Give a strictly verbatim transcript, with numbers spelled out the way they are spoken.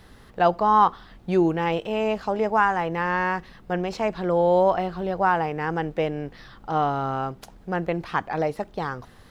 แล้วก็อยู่ในเอ๊ะเขาเรียกว่าอะไรนะมันไม่ใช่พะโล้เอ๊ะเขาเรียกว่าอะไรนะมันเป็นเอ่อมันเป็นผัดอะไรสักอย่าง